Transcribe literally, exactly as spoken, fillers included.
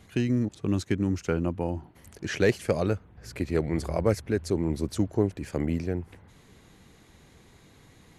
kriegen, sondern es geht nur um Stellenabbau. Ist schlecht für alle. Es geht hier um unsere Arbeitsplätze, um unsere Zukunft, die Familien.